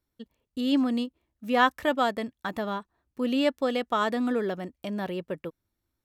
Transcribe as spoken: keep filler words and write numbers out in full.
ഈ മുനി വ്യാഘ്രപാദൻ അഥവാ പുലിയെപ്പോലെ പാദങ്ങളുള്ളവൻ എന്നറിയപ്പെട്ടു.